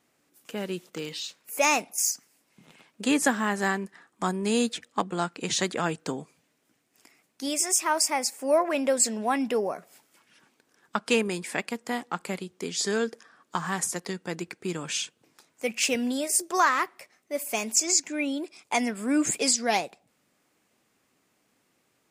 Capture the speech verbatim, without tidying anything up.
Kerítés. Fence. Géza házán van négy ablak és egy ajtó. Géza's house has four windows and one door. A kémény fekete, a kerítés zöld, a háztető pedig piros. The chimney is black, the fence is green, and the roof is red.